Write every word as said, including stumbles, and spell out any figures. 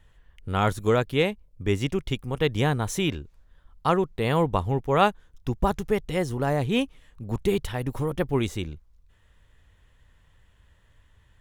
নাৰ্ছগৰাকীয়ে বেজীটো ঠিকমতে দিয়া নাছিল আৰু তেওঁৰ বাহুৰ পৰা টোপাটোপে তেজ ওলাই আহি গোটেই ঠাইডোখৰতে পৰিছিল।